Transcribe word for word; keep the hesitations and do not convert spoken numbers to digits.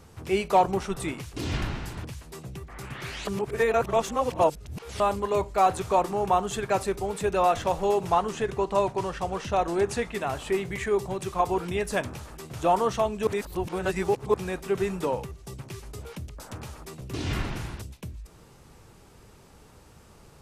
এই কর্মসূচি উন্নয়নমূলক কাজকর্ম মানুষের কাছে পৌঁছে দেওয়া সহ মানুষের কোথাও কোনো সমস্যা রয়েছে কিনা সেই বিষয়ে খোঁজ খবর নিয়েছেন জনসংযোগ নেতৃবৃন্দ।